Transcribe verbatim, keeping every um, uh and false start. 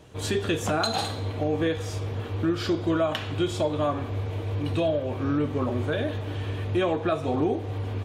C'est très simple, on verse le chocolat deux cents grammes dans le bol en verre et on le place dans l'eau.